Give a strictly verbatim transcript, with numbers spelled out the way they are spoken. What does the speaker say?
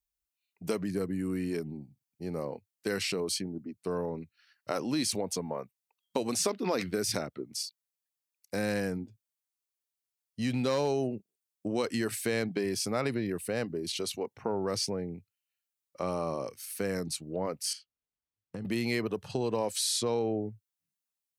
W W E and, you know, their shows seem to be thrown at least once a month. But when something like this happens and you know what your fan base, and not even your fan base, just what pro wrestling uh, fans want, and being able to pull it off so